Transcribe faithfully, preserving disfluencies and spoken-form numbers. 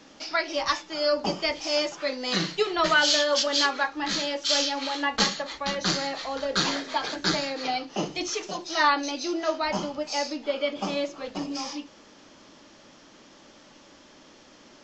Right here, I still get that hairspray, man. You know I love when I rock my hairspray, and when I got the fresh red, all the dudes got the stare, man. The chicks so fly, man. You know I do it every day. That hairspray, you know we.